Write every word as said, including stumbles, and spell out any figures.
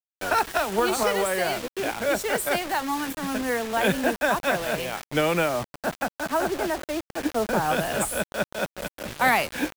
Work my way out. Yeah. You should have saved that moment from when we were lighting you properly. Yeah. No, no. How are we going to Facebook profile this? All right.